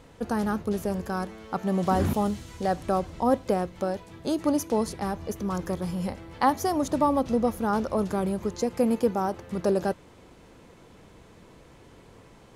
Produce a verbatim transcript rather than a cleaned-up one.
तैनात पुलिस एहलकार अपने mobile phone, laptop और टैब पर ई पुलिस पोस्ट ऐप इस्तेमाल कर रहे हैं। ऐप से मुश्तबा मतलूब अफराद और गाड़ियों को चेक करने के बाद मुतल्लिका